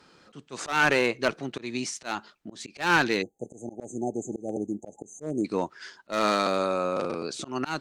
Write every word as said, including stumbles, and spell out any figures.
tutto fare dal punto di vista musicale, perché sono quasi nate sulle tavole di un palcoscenico, uh, sono nate